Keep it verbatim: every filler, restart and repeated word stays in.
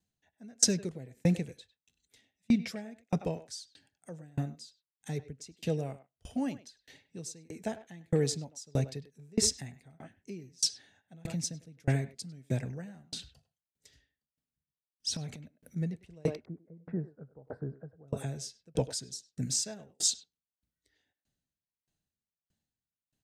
And that's a good way to think of it. If you drag a box around a particular point, you'll see that anchor is not selected, this anchor is, and I can simply drag to move that around. So I can manipulate the edges of boxes as well as the boxes themselves.